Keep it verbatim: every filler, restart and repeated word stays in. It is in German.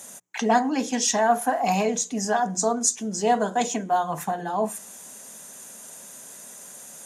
Klangliche Schärfe erhält dieser ansonsten sehr berechenbare Verlauf